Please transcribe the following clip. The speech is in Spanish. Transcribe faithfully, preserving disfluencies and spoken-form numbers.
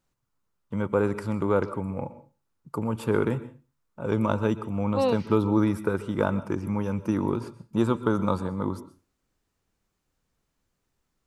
y me parece que es un lugar como, como chévere. Además hay como unos Uf, templos budistas gigantes y muy antiguos y eso pues no sé, me gusta.